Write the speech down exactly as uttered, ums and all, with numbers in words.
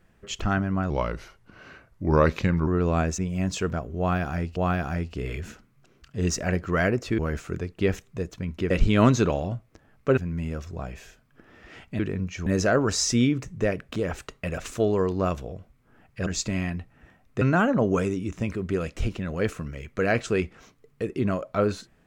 time in my life where I came to realize the answer about why I why I gave is out of gratitude for the gift that's been given, that he owns it all, but in me of life. And, enjoy. and as I received that gift at a fuller level, I understand that not in a way that you think it would be like taken away from me, but actually, you know, I was